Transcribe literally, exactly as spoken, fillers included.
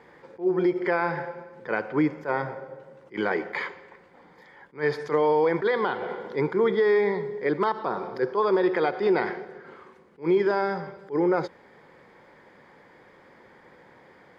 pública, gratuita y laica. Nuestro emblema incluye el mapa de toda América Latina, unida por una